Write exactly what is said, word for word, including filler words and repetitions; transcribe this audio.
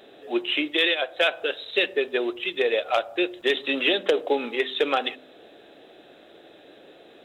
ucidere, această sete de ucidere atât de stringentă cum se manifestă